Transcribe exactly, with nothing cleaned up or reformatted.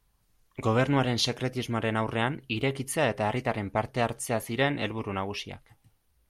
Gobernuaren sekretismoaren aurrean, irekitzea eta herritarren parte-hartzea ziren helburu nagusiak.